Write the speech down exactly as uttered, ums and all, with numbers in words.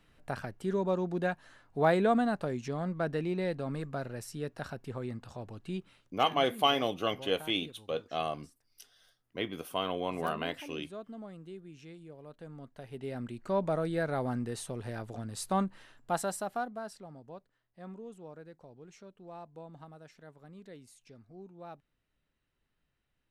تخطی روبرو بوده و اعلام نتایج آن به دلیل ادامه بررسی تخطی‌های انتخاباتی. Not my final drunk Jeff Eats, but um, maybe the final one where I'm actually. نماینده ویژه ایالات متحده آمریکا برای روند صلح افغانستان پس از سفر به اسلام آباد امروز وارد کابل شد و با محمد اشرف غنی رئیس جمهور و